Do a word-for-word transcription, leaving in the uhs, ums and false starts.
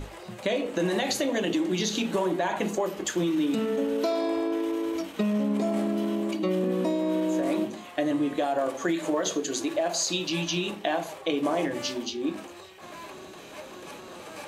Okay, then the next thing we're going to do, we just keep going back and forth between the thing, and then we've got our pre-chorus, which was the F, C, G, G, F, A minor, G, G.